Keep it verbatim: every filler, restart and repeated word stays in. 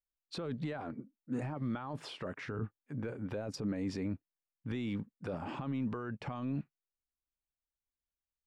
So yeah, they have mouth structure. Th- that's amazing. The the hummingbird tongue,